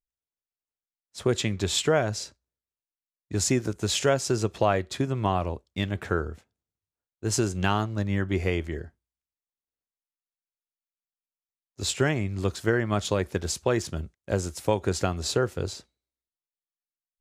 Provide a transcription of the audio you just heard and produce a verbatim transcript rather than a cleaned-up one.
Switching to stress, you'll see that the stress is applied to the model in a curve. This is nonlinear behavior. The strain looks very much like the displacement as it's focused on the surface.